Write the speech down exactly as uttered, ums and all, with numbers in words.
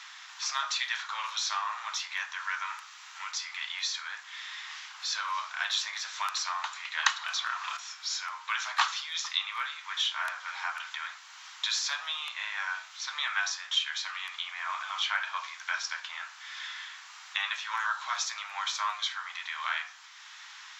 It's not too difficult of a song once you get the rhythm, once you get used to it. So I just think it's a fun song for you guys to mess around with. So, but if I confused anybody, which I have a habit of doing, just send me a uh, send me a message or send me an email, and I'll try to help you the best I can. And if you want to request any more songs for me to do, I